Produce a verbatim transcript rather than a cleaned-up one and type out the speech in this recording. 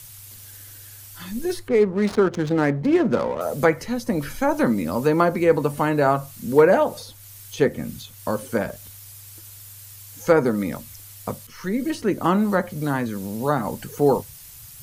This gave researchers an idea, though. Uh, by testing feather meal, they might be able to find out what else chickens are fed. Feather meal, a previously unrecognized route for